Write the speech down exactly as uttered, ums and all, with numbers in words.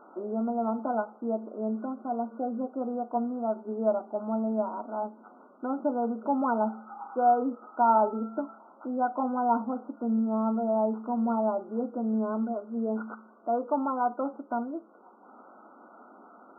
Y yo me levanto a las siete y entonces a las seis yo quería comida, viera cómo le iba a agarrar. Entonces le di como a las seis caballitos y ya como a las ocho tenía hambre, ahí como a las diez tenía hambre, bien. Ahí como a las doce también.